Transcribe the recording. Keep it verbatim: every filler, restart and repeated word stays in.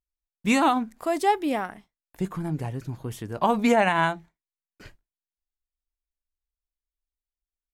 بیام. کجا بیای؟ فکر کنم دلتون خوش شده. آب بیارم؟